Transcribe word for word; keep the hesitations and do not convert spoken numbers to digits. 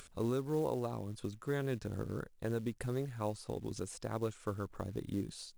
A liberal allowance was granted to her, and a becoming household was established for her private use.